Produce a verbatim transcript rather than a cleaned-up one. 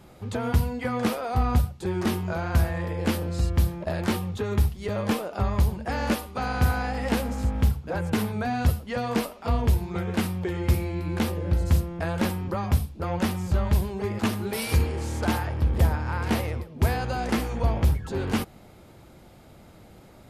Turn your heart to ice, and you took your own advice. That's to melt your only peace, and it brought on its own release. I, I, whether you want to.